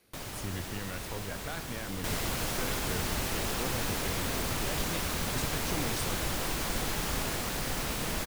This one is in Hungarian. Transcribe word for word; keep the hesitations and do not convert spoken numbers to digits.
című filmet fogják látni, elmondjuk, hogy szeretők és dolgok, és egy csomó szó.